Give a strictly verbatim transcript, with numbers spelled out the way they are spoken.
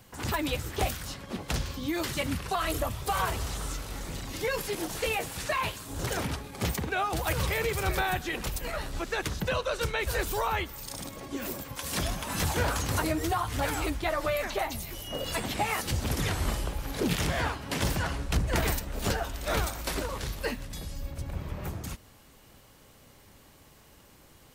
Time he escaped! You didn't find the bodies! You didn't see his face! No, I can't even imagine! But that still doesn't make this right! I am not letting him get away again! I can't!